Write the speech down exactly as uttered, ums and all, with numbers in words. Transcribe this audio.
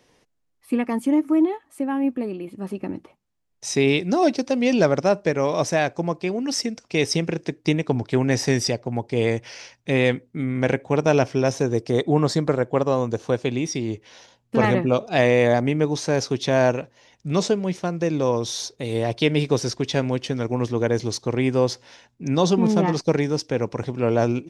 Si la canción es buena, se va a mi playlist, básicamente. Sí, no, yo también, la verdad, pero, o sea, como que uno siento que siempre te- tiene como que una esencia, como que eh, me recuerda la frase de que uno siempre recuerda donde fue feliz y, por Claro. ejemplo, eh, a mí me gusta escuchar, no soy muy fan de los, eh, aquí en México se escuchan mucho en algunos lugares los corridos, no soy muy Mm, fan de ya. los corridos, pero, por ejemplo, la,